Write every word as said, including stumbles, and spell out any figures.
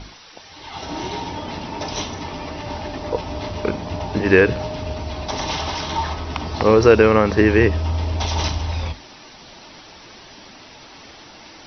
You did? What was I doing on T V?